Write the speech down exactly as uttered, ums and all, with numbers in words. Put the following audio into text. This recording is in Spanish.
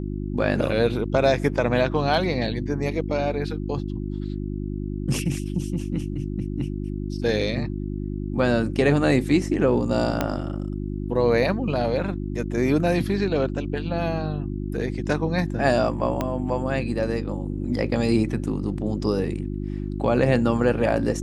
Para Bueno, ver, para desquitármela con alguien, alguien tenía que pagar esos costos. Sí, bueno, ¿quieres una difícil o una... probémosla, a ver. Ya te di una difícil, a ver, tal vez la te desquitas con esta. Eh, vamos, vamos a quitarte con, ya que me dijiste tu, tu punto débil. ¿Cuál es el nombre real de